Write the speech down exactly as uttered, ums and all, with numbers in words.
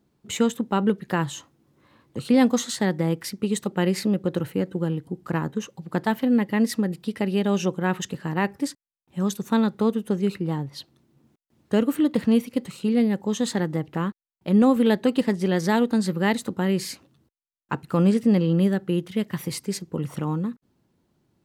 Ποιος του Πάμπλο Πικάσο. Το χίλια εννιακόσια σαράντα έξι πήγε στο Παρίσι με υποτροφία του γαλλικού κράτους, όπου κατάφερε να κάνει σημαντική καριέρα ως ζωγράφος και χαράκτης έως το θάνατό του το δύο χιλιάδες. Το έργο φιλοτεχνήθηκε το χίλια εννιακόσια σαράντα επτά, ενώ ο Βιλατό και Χατζηλαζάρου ήταν ζευγάρι στο Παρίσι. Απεικονίζει την Ελληνίδα ποιήτρια καθιστή σε πολυθρόνα,